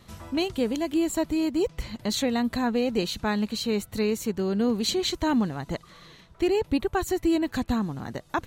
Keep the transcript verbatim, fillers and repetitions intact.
මේ ගෙවිලා ගිය සතියේදීත් ශ්‍රී ලංකාවේ දේශපාලනික ක්ෂේත්‍රයේ සිදුවුණු විශේෂතා මොනවද? තිරේ පිටුපස තියෙන කතා මොනවද? අපි